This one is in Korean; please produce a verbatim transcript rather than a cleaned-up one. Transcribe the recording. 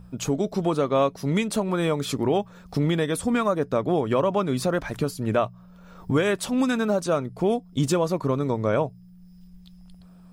조국 후보자가 국민청문회 형식으로 국민에게 소명하겠다고 여러 번 의사를 밝혔습니다. 왜 청문회는 하지 않고 이제 와서 그러는 건가요?